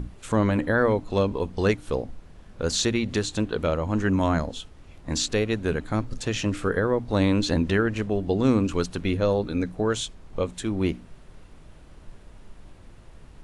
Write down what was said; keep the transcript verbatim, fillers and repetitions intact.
from an Aero Club of Blakeville, a city distant about a hundred miles, and stated that a competition for aeroplanes and dirigible balloons was to be held in the course of two weeks.